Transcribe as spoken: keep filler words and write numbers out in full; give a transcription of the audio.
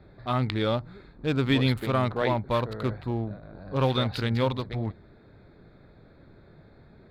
Англия е да видим Франк Лампард като роден треньор да получи